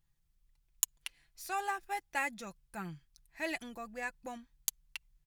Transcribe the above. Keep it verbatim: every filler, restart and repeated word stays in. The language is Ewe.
Sɔ la ƒe ta dzɔ kãŋ hele ŋgɔgbea kpɔm.